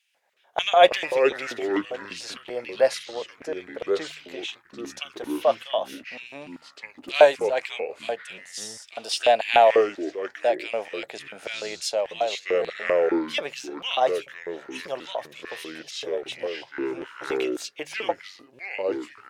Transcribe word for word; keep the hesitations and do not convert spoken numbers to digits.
And I do think I it's do like this being less for but I do think it's time to fuck off. Mm-hmm. I, I, can't, I didn't understand how that kind of work has been valued so highly. Yeah, because I think a lot of people think it's so. I think it's, it's not.